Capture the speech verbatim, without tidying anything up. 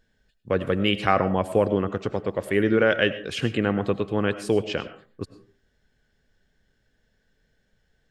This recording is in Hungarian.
vagy, vagy négy hárommal fordulnak a csapatok a félidőre, egy, senki nem mondhatott volna egy szót sem.